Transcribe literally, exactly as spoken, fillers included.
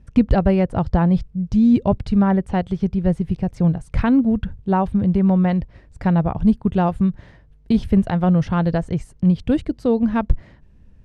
Es gibt aber jetzt auch da nicht die optimale zeitliche Diversifikation. Das kann gut laufen in dem Moment, es kann aber auch nicht gut laufen. Ich finde es einfach nur schade, dass ich es nicht durchgezogen habe.